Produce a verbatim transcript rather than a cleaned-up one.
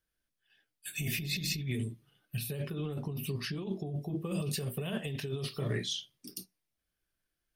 Edifici civil: es tracta d'una construcció que ocupa el xamfrà entre dos carrers.